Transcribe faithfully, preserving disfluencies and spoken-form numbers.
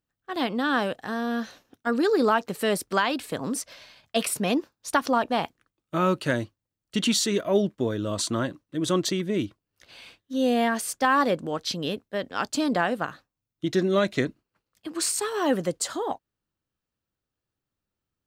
I don't know. Uh, I really like the first Blade films. X-Men, stuff like that. OK. Did you see Oldboy last night? It was on T V. Yeah, I started watching it, but I turned over. You didn't like it? It was so over the top.